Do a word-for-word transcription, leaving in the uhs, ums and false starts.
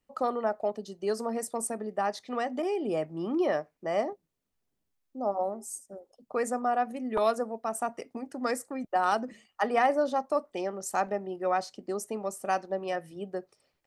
colocando na conta de Deus uma responsabilidade que não é dele, é minha, né? Nossa, que coisa maravilhosa. Eu vou passar a ter muito mais cuidado. Aliás, eu já tô tendo, sabe, amiga? Eu acho que Deus tem mostrado na minha vida.